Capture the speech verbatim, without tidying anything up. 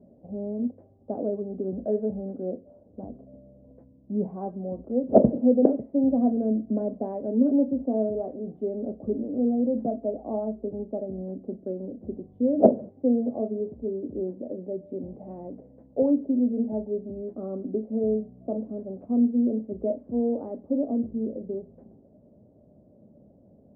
hand. That way when you're doing overhand grip, like, you have more grip. Okay, the next things I have in my bag are not necessarily like your gym equipment related, but they are things that I need to bring to the gym. Thing obviously is the gym tag. Always keep your gym tag with you, um, because sometimes I'm clumsy and forgetful. I put it onto this